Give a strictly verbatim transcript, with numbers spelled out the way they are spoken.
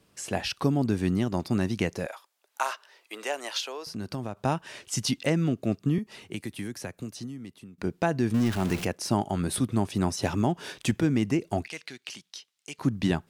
slash comment devenir dans ton navigateur. Ah, une dernière chose, ne t'en va pas, si tu aimes mon contenu et que tu veux que ça continue mais tu ne peux pas devenir un des quatre cents en me soutenant financièrement, tu peux m'aider en quelques clics. Écoute bien,